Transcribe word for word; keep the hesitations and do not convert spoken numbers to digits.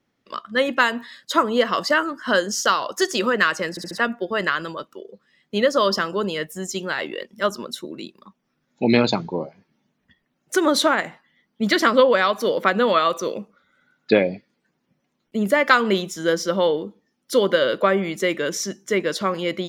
嘛。那一般创业好像很少自己会拿钱出去，但不会拿那么多。你那时候有想过你的资金来源要怎么处理吗？我没有想过耶。这么帅，你就想说我要做，反正我要做。对。你在刚离职的时候做的关于这个是这个创业第